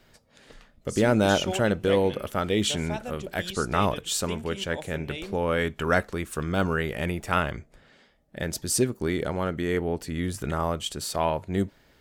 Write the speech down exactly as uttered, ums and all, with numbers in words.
But beyond that, I'm trying to build a foundation of expert knowledge, some of which I can deploy directly from memory anytime. And specifically, I want to be able to use the knowledge to solve new